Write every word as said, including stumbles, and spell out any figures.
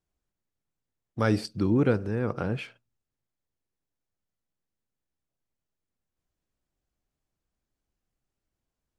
Mais dura, né? Eu acho.